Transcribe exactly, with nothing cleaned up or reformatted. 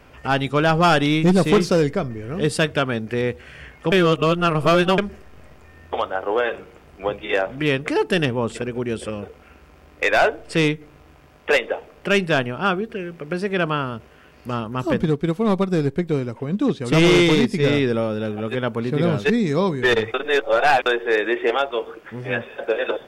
a Nicolás Bari. Es la ¿sí? fuerza del cambio, ¿no? Exactamente. ¿Cómo, ¿Dónde nos va a ver? ¿Cómo andás, Rubén? Buen día. Bien. ¿Qué edad tenés vos, seré curioso? ¿Edad? Sí. treinta. treinta años. Ah, ¿viste? Pensé que era más... Más, más no, pero, pero forma parte del espectro de la juventud. Si hablamos sí, de política. Sí, de lo, de lo, de lo que es la política. Si hablamos, sí, obvio. De, de, de, de ese maco, uh-huh.